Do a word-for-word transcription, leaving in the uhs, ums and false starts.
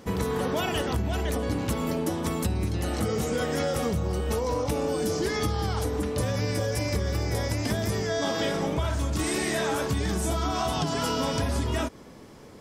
Bora, negão, bora, negão. Meu segredo roubou. Não perco mais um dia de sol. Não deixe que a